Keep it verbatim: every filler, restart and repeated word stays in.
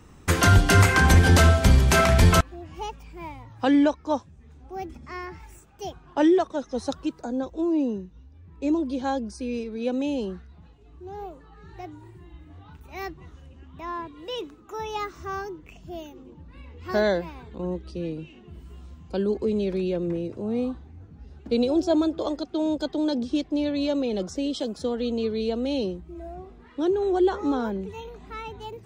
You hit her. Hala ka. With a stick. Hala ka, kasakit ana, uy. Imong gihag si Ria May. No, the, the, the big kuya hug him. Hug her. Her. Okay. Kaluoy ni Ria May, uy. Tiniunsa man to ang katong katong nag-hit ni Ria May. Nag-say siya sorry ni Ria May. No. Nganong wala man?